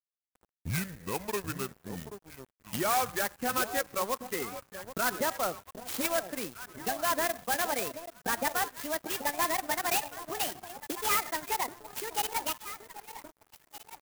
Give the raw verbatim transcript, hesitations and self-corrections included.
नम्र विनंती। या व्याख्यानाचे प्रवक्ते प्राध्यापक शिवश्री गंगाधर बनवरे, प्राध्यापक शिवश्री गंगाधर बनवरे, पुणे, इतिहास संशोधन, शिवचरित्र व्याख्यान।